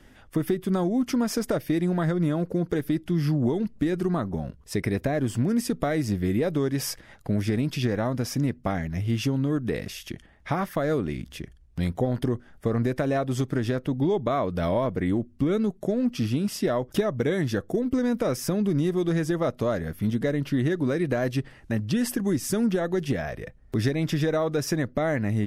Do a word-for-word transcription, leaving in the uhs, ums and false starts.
foi feito na última sexta-feira em uma reunião com o prefeito João Pedro Magon, secretários municipais e vereadores, com o gerente-geral da Sanepar na região Nordeste, Rafael Leite. No encontro, foram detalhados o projeto global da obra e o plano contingencial que abrange a complementação do nível do reservatório, a fim de garantir regularidade na distribuição de água diária. O gerente-geral da Sanepar na região